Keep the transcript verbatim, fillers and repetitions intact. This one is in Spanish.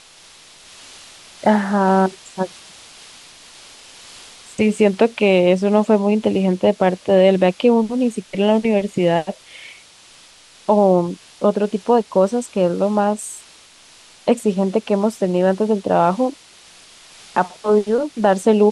Ajá, exacto. Sí, siento que eso no fue muy inteligente de parte de él. Vea que uno ni siquiera en la universidad o otro tipo de cosas que es lo más exigente que hemos tenido antes del trabajo, ha podido darse el lujo